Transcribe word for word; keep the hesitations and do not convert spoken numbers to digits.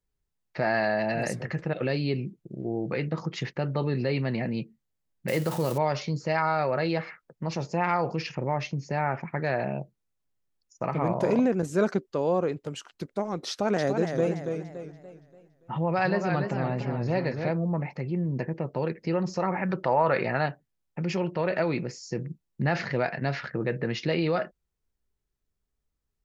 يا ساتر. فالدكاترة قليل، وبقيت باخد شيفتات دبل دايما يعني. بقيت باخد اربعة وعشرين ساعة واريح اتناشر ساعة واخش في اربعة وعشرين ساعة في حاجة طب انت ايه الصراحة. اللي نزلك الطوارئ؟ انت مش كنت بتقعد تشتغل عيادات باين؟ هو بقى لازم، ما انت مش بمزاجك فاهم، هم محتاجين دكاترة طوارئ كتير، وانا الصراحة بحب الطوارئ يعني. انا بحب شغل الطوارئ قوي، بس نفخ بقى نفخ بجد، مش لاقي وقت